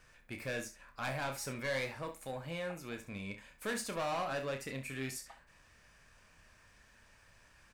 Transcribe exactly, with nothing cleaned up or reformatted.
because I have some very helpful hands with me. First of all, I'd like to introduce